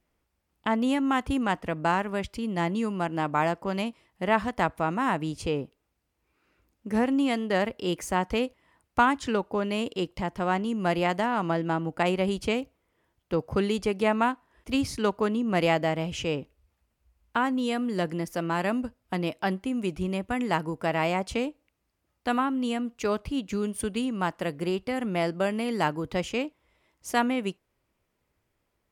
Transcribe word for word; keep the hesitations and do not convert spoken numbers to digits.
આ નિયમમાંથી માત્ર બાર વર્ષથી નાની ઉંમરના બાળકોને રાહત આપવામાં આવી છે. ઘરની અંદર એકસાથે પાંચ લોકોને એકઠા થવાની મર્યાદા અમલમાં મુકાઈ રહી છે, તો ખુલ્લી જગ્યામાં ત્રીસ લોકોની મર્યાદા રહેશે. આ નિયમ લગ્ન સમારંભ અને અંતિમ વિધિને પણ લાગુ કરાયા છે. તમામ નિયમ ચોથી જૂન સુધી માત્ર ગ્રેટર મેલબર્નને લાગુ થશે. સામે